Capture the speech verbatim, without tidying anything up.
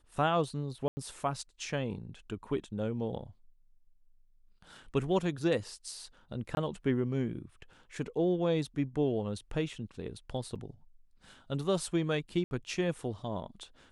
thousands once fast chained to quit no more. But what exists and cannot be removed should always be borne as patiently as possible, and thus we may keep a cheerful heart